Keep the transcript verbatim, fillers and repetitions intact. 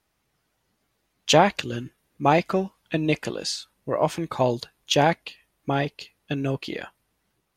Jacqueline, Michael and Nicholas were often called Jack, Mike and Nokia.